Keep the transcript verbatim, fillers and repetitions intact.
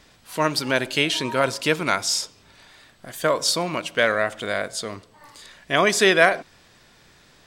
forms of medication God has given us. I felt so much better after that. So I only say that